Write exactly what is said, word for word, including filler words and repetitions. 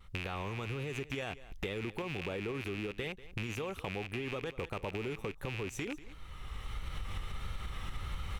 গাঁৱৰ মানুহে যেতিয়া তেওঁলোকৰ মোবাইলৰ জৰিয়তে নিজৰ সামগ্ৰীৰ বাবে টকা পাবলৈ সক্ষম হৈছিল